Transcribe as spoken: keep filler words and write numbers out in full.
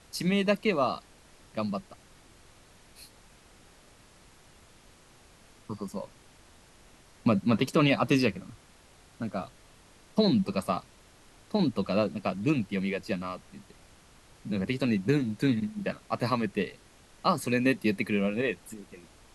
地名だけは頑張った。そうそうそう。まあ、まあ、適当に当て字やけどな。なんか、トンとかさ、トンとか、なんか、ドゥンって読みがちやなって言って。なんか適当にドゥン、ドゥンみたいな当てはめて、ああ、それねって言ってくれるので、続ける。